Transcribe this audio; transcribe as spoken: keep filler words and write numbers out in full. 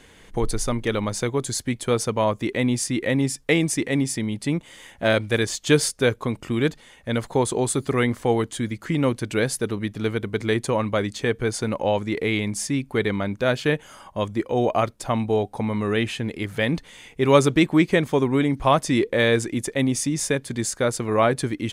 Reporter Samkelo Maseko to speak to us about the N E C A N C N E C meeting uh, that has just uh, concluded, and of course also throwing forward to the keynote address that will be delivered a bit later on by the chairperson of the A N C, Gwede Mantashe, of the O R Tambo commemoration event. It was a big weekend for the ruling party as its N E C set to discuss a variety of issues